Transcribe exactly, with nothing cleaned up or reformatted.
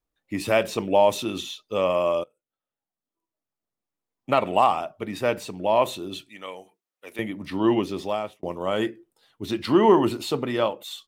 He's had some losses, uh, not a lot, but he's had some losses. You know, I think it, Drew was his last one, right? Was it Drew or was it somebody else?